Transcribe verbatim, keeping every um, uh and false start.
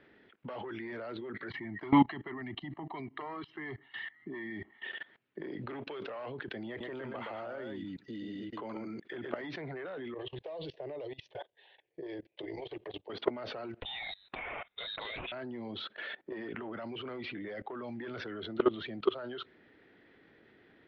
bajo el liderazgo del presidente Duque, pero en equipo con todo este eh, eh, grupo de trabajo que tenía aquí en la embajada y, y, y con el país en general, y los resultados están a la vista. Eh, tuvimos el presupuesto más alto de años, eh, logramos una visibilidad de Colombia en la celebración de los doscientos años